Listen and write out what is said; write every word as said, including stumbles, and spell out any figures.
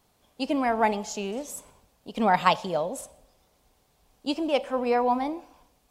You can wear running shoes. You can wear high heels. You can be a career woman.